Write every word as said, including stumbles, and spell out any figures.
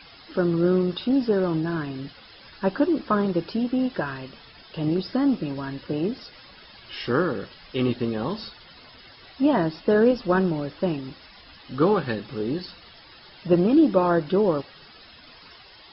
From room two oh nine. I couldn't find the T V guide. Can you send me one, please? Sure. Anything else? Yes, there is one more thing. Go ahead, please. The minibar door